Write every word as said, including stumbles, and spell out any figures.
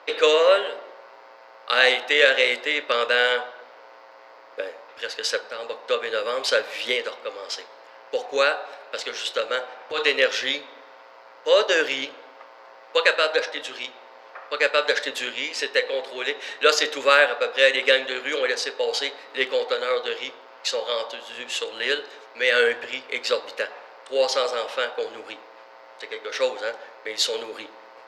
L'école a été arrêtée pendant ben, presque septembre, octobre et novembre, ça vient de recommencer. Pourquoi? Parce que justement, pas d'énergie, pas de riz, pas capable d'acheter du riz, pas capable d'acheter du riz, c'était contrôlé. Là, c'est ouvert à peu près, les gangs de rue ont laissé passer les conteneurs de riz qui sont rendus sur l'île, mais à un prix exorbitant. trois cents enfants qu'on nourrit. C'est quelque chose, hein? Mais ils sont nourris.